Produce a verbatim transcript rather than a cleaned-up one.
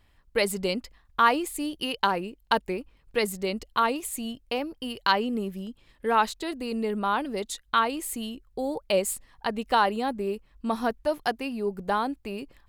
president ਆਈ ਸੀ ਏ ਆਈ ਅਤੇ president I C M A ਆਈ ਨੇ ਵੀ ਰਾਸ਼ਟਰ ਦੇ ਨਿਰਮਾਣ ਵਿੱਚ ਆਈ ਸੀ ਓ ਐੱਸ ਅਧਿਕਾਰੀਆਂ ਦੇ ਮਹੱਤਵ ਅਤੇ ਯੋਗਦਾਨ ਤੇ